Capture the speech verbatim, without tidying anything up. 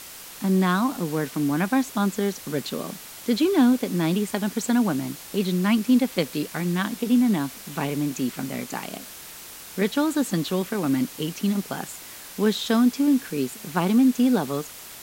And now, a word from one of our sponsors, Ritual. Did you know that ninety-seven percent of women aged nineteen to fifty are not getting enough vitamin D from their diet? Ritual's Essential for Women eighteen and plus was shown to increase vitamin D levels